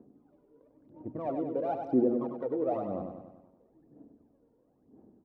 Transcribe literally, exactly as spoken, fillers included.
Chi prova a liberarsi della marcatura